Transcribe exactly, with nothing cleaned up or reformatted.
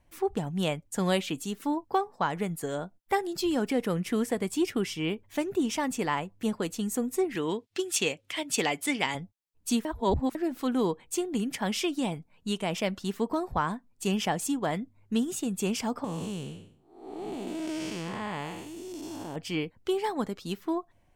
肤表面，从而使肌肤光滑润泽。当您具有这种出色的基础时，粉底上起来便会轻松自如，并且看起来自然。激发活护润肤露经临床试验，以改善皮肤光滑，减少细纹，明显减少口红，并让我的皮肤